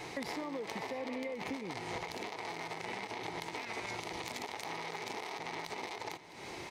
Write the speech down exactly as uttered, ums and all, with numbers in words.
Merry summer to seventy eighteen.